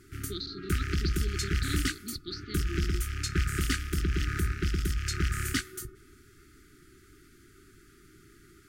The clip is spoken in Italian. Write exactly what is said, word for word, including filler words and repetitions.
Posto donato per stelle d'argento disposte a lungo.